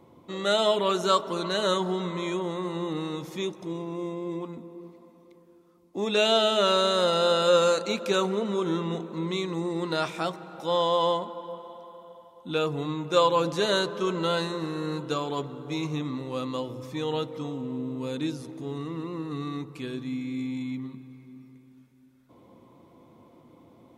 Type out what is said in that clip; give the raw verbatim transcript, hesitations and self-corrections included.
ما رزقناهم ينفقون أولئك هم المؤمنون حقا لهم درجات عند ربهم ومغفرة ورزق كريم.